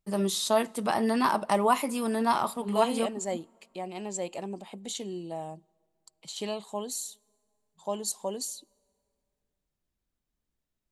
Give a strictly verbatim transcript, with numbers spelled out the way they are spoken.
ده مش شرط بقى ان انا ابقى لوحدي وان انا اخرج لوحدي والله انا واكل. زيك، يعني انا زيك، انا ما بحبش ال- الشلل خالص، خالص خالص.